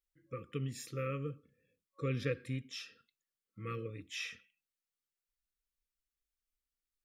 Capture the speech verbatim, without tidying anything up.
par Tomislav Koljatić Marović.